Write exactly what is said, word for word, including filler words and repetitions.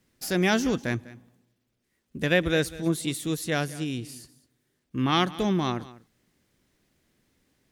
să-mi ajute. Drept răspuns, Iisus i-a zis: Marto, Marto,